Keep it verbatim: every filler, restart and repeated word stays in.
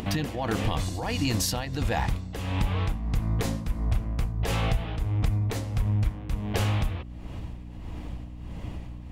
tint water pump right inside the vac.